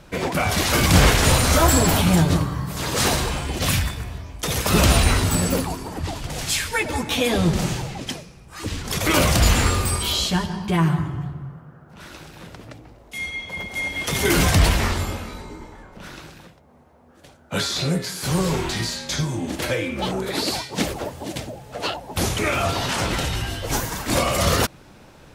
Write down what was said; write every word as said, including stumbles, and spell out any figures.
Double kill. Triple kill. Shut down. A slit throat is too painless.